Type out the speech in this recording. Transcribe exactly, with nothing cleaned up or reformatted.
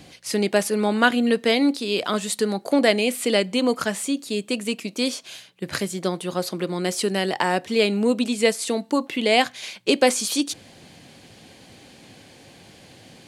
Ce n'est pas seulement Marine Le Pen qui est injustement condamnée, c'est la démocratie qui est exécutée. Le président du Rassemblement national a appelé à une mobilisation populaire et pacifique.